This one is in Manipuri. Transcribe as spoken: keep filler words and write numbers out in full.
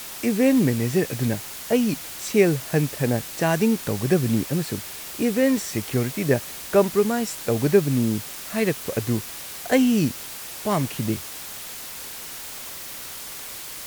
ꯏꯚꯦꯟꯠ ꯃꯦꯅꯦꯖꯔ ꯑꯗꯨꯅ ꯑꯩ ꯁꯦꯜ ꯍꯟꯊꯅ ꯆꯥꯗꯤꯡ ꯇꯧꯒꯗꯕꯅꯤ ꯑꯃꯁꯨꯡ ꯏꯚꯦꯟꯠ ꯁꯦꯀ꯭ꯌꯣꯔꯤꯇꯤꯗ ꯀꯝꯄ꯭ꯔꯣꯃꯥꯏꯁ ꯇꯧꯒꯗꯕꯅꯤ ꯍꯥꯏꯔꯛꯄ ꯑꯗꯨ ꯑꯩ ꯄꯥꯝꯈꯤꯗꯦ꯫